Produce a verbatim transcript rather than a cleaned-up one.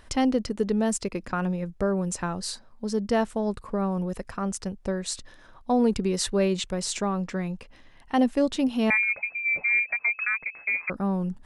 tended to the domestic economy of Berwin's house, was a deaf old crone with a constant thirst, only to be assuaged by strong drink, and a filching hand of her own.